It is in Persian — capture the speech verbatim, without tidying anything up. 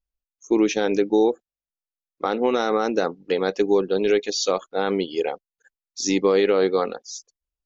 فروشنده گفت: من هنرمندم. قیمت گلدانی را که ساخته‌ام میگیرم. زیبایی رایگان است.